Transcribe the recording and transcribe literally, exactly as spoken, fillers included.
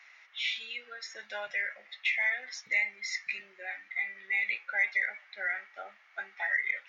She was the daughter of Charles Dennis Kingdon and Mary Carter of Toronto, Ontario.